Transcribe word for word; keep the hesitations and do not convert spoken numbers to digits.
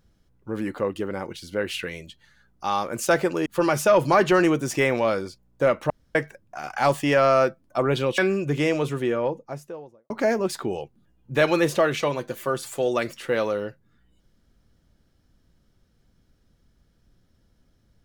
review code given out, which is very strange. Uh, and secondly, for myself, my journey with this game was the Project uh, Althea original. When the game was revealed, I still was like, okay, it looks cool. Then when they started showing like the first full-length trailer,